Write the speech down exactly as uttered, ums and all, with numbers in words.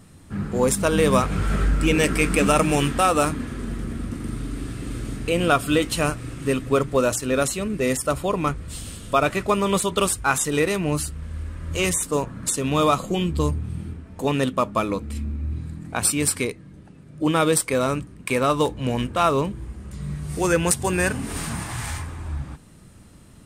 o esta leva tiene que quedar montada en la flecha del cuerpo de aceleración de esta forma, para que cuando nosotros aceleremos esto se mueva junto con el papalote. Así es que una vez quedan, quedado montado, podemos poner